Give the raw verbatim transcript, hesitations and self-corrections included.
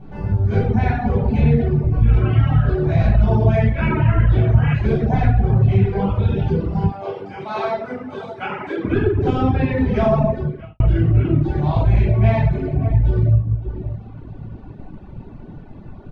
Couldn't have no kid. Had no way. Couldn't have no kid. My roots come in the yard. All in back.